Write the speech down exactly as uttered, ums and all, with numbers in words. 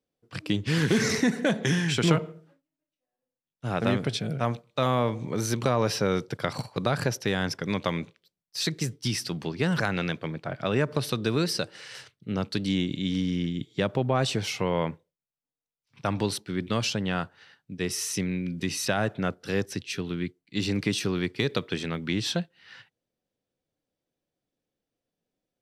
Прикинь. Що-що? Ну, а, там, там, там, там зібралася така хода християнська, ну там ще якесь дійство було, я реально не пам'ятаю. Але я просто дивився на тоді, і я побачив, що там було співвідношення десь сімдесят на тридцять чоловік, жінки-чоловіки, тобто жінок більше.